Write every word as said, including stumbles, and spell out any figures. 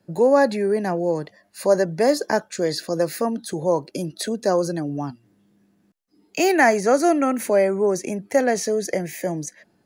Gowa Durin Award for the Best Actress for the film To Hug in two thousand one. Ina is also known for her roles in teleshows and films.